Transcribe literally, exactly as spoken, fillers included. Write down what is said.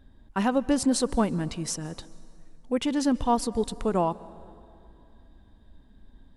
"I have a business appointment," he said, "which it is impossible to put off."